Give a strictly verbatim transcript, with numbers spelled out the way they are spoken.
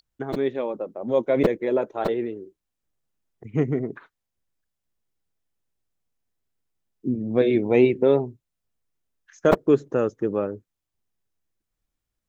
हमेशा होता था, वो कभी अकेला था ही नहीं। वही वही तो, सब कुछ था उसके पास।